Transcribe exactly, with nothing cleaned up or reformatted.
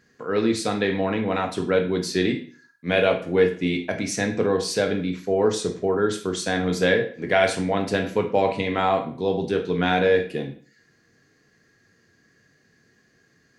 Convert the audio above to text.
Early Sunday morning, went out to Redwood City, met up with the Epicentro seventy-four supporters for San Jose. The guys from one ten Football came out, Global Diplomatic, and